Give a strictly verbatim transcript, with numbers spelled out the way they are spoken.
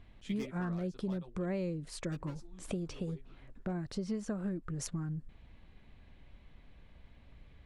You are making a brave struggle, said he, but it is a hopeless one.